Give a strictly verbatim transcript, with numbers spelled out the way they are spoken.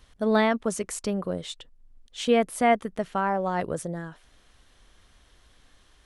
The lamp was extinguished. She had said that the firelight was enough.